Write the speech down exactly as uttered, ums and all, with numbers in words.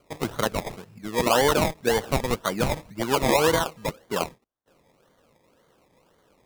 Es el fracaso. Llegó la hora de dejar de fallar, llegó la hora de actuar.